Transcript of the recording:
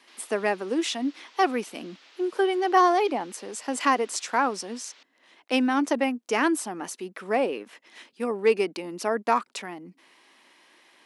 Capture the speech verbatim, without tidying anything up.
It's the revolution. Everything, including the ballet dancers, has had its trousers. A mountebank dancer must be grave. Your rigadoons are doctrine.